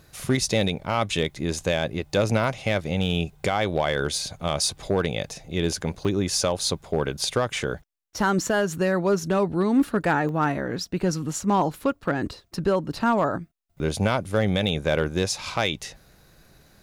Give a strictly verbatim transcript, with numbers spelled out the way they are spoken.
freestanding object is that it does not have any guy wires uh, supporting it. It is a completely self-supported structure. Tom says there was no room for guy wires because of the small footprint to build the tower. There's not very many that are this height